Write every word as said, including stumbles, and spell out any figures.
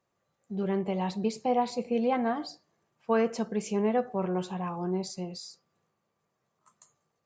Durante las vísperas sicilianas fue hecho prisionero por los aragoneses.